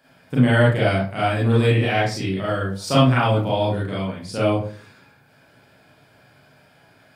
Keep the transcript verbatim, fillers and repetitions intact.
America uh, and related A X I are somehow involved or going. So